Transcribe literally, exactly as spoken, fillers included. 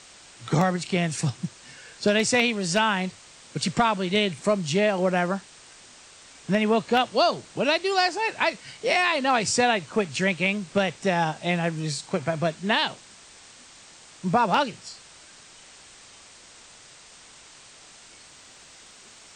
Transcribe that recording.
Garbage cans full. So they say he resigned, which he probably did from jail or whatever. And then he woke up. Whoa, what did I do last night? I Yeah, I know I said I'd quit drinking, but uh, and I just quit, but no. I'm Bob Huggins.